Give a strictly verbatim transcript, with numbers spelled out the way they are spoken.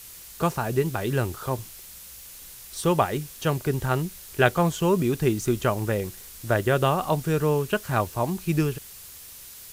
Có phải đến bảy lần không? Số bảy trong Kinh Thánh là con số biểu thị sự trọn vẹn, và do đó ông Phêrô rất hào phóng khi đưa ra